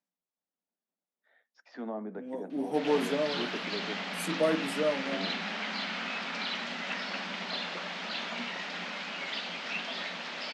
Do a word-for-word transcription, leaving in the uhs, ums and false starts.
Esqueci o nome daquele. O, o robôzão, o ciborguezão, né?